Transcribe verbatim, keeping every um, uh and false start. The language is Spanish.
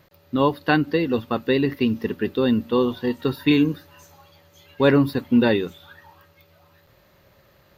No obstante, los papeles que interpretó en todos estos filmes fueron secundarios.